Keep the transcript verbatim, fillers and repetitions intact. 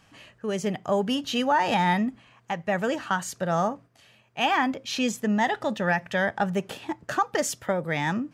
who is an O B G Y N at Beverly Hospital, and she's the medical director of the Compass program